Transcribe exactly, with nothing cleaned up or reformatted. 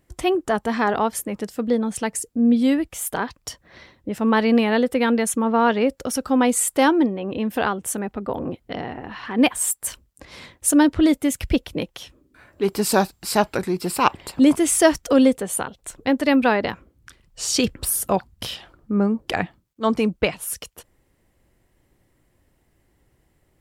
Jag tänkte att det här avsnittet får bli någon slags mjukstart. Vi får marinera lite grann det som har varit och så komma i stämning inför allt som är på gång eh, härnäst. Som en politisk picknick. Lite sött, sött och lite salt. Lite sött och lite salt. Är inte det en bra idé? Chips och munkar. Någonting beskt.